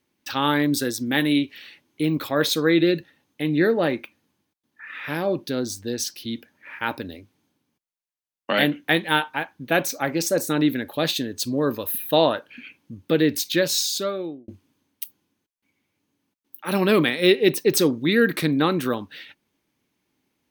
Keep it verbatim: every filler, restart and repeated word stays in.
times as many incarcerated. And you're like, how does this keep happening? Right. And and I, I, that's I guess that's not even a question. It's more of a thought. But it's just so, I don't know, man. It, it's it's a weird conundrum.